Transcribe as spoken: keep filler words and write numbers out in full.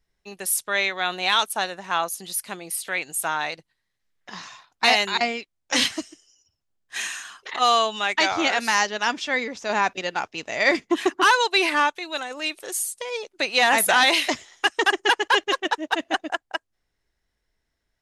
the spray around the outside of the house and just coming straight inside. And I, I oh my gosh. I can't imagine. I'm sure you're so happy to not be there. I will be happy when I leave this state. But yes, I, I